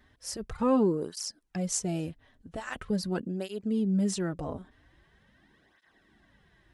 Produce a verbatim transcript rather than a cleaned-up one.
Suppose, I say, that was what made me miserable.